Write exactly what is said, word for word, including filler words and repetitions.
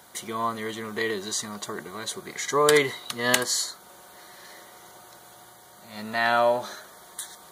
If you go on the original data existing on the target device will be destroyed. Yes. And now